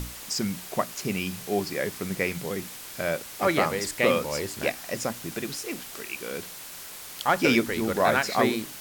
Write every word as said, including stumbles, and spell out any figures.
some quite tinny audio from the Game Boy. Uh, oh yeah, but it's Game but, Boy, isn't it? Yeah, exactly. But it was it was pretty good. I thought yeah, it was pretty good. Right. And actually,